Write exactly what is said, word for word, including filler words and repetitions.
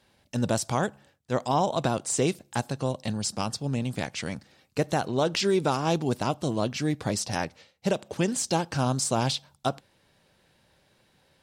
And the best part? They're all about safe, ethical, and responsible manufacturing. Get that luxury vibe without the luxury price tag. Hit up quince.com slash up.